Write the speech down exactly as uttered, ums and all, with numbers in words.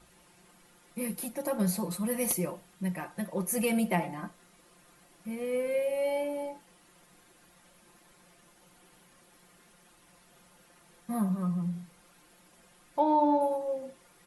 いや、きっと多分そ、それですよ。なんか、なんかお告げみたいな。へえ。うんうんうん。おー。